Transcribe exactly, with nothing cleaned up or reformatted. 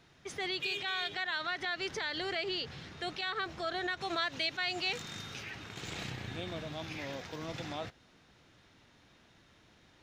इस तरीके का अगर आवाजावी चालू रही तो क्या हम कोरोना को मात दे पाएंगे? नहीं मैडम, हम कोरोना को मात